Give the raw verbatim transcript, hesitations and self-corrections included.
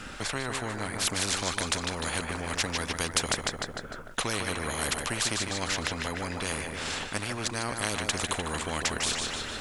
For three or four nights, Missus Hawkins and Laura had been watching by the bedside. Clay had arrived, preceding Washington by one day, and he was now added to the corps of watchers.